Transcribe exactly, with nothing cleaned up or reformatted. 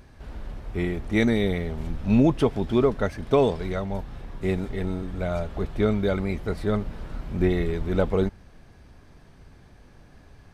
eh, tiene mucho futuro, casi todos, digamos, en, en la cuestión de administración de, de la provincia.